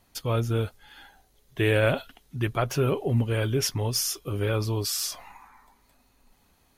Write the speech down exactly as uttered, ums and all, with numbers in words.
der Debatte um Realismus versus